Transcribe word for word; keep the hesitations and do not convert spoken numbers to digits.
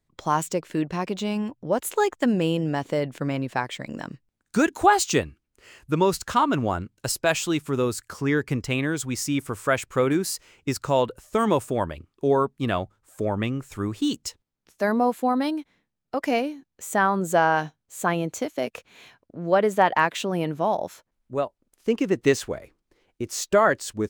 plastic food packaging, what's like the main method for manufacturing them? Good question. The most common one, especially for those clear containers we see for fresh produce, is called thermoforming, or, you know, forming through heat. Thermoforming? Okay, sounds uh, scientific. What does that actually involve? Well, think of it this way. It starts with